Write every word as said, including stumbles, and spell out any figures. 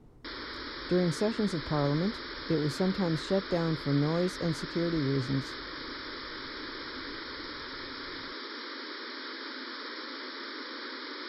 During sessions of Parliament, it was sometimes shut down for noise and security reasons.